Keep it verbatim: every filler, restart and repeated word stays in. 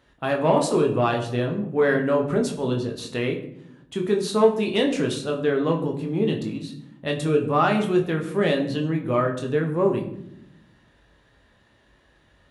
I have also advised them, where no principal is at stake, to consult the interests of their local communities and to advise with their friends in regard to their voting.